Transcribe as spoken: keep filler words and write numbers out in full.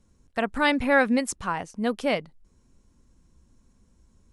Got a prime pair of mince pies, no kid.